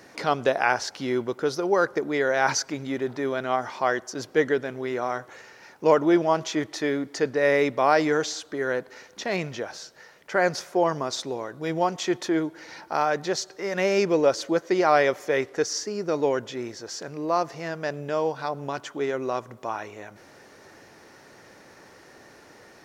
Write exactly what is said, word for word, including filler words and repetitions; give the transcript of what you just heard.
come to ask you, because the work that we are asking you to do in our hearts is bigger than we are. Lord, we want you to today, by your Spirit, change us. Transform us, Lord. We want you to uh, just enable us with the eye of faith to see the Lord Jesus and love him and know how much we are loved by him.